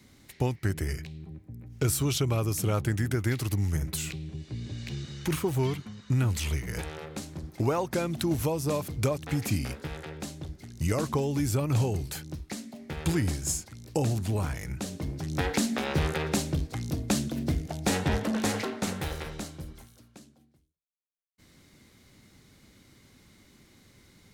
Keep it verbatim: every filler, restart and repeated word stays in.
ponto pt. A sua chamada será atendida dentro de momentos. Por favor, não desligue. Welcome to vozoff ponto pt. Your call is on hold. Please, hold line.